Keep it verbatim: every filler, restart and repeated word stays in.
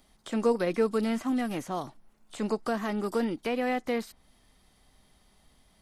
중국 외교부는 성명에서 중국과 한국은 때려야 뗄 수